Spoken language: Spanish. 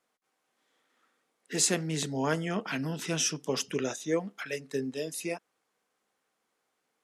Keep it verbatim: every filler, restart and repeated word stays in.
Ese mismo año anuncian su postulación a la intendencia de Barcelona.